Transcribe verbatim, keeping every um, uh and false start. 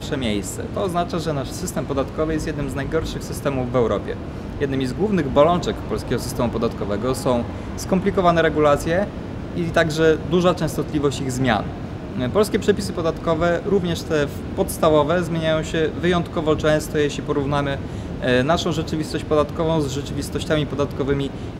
miejsce. To oznacza, że nasz system podatkowy jest jednym z najgorszych systemów w Europie. Jednymi z głównych bolączek polskiego systemu podatkowego są skomplikowane regulacje i także duża częstotliwość ich zmian. Polskie przepisy podatkowe, również te podstawowe, zmieniają się wyjątkowo często, jeśli porównamy naszą rzeczywistość podatkową z rzeczywistościami podatkowymi